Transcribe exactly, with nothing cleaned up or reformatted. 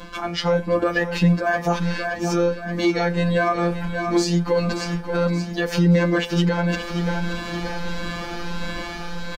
anschalten oder wegklingt einfach diese mega geniale Musik und ähm, ja, viel mehr möchte ich gar nicht.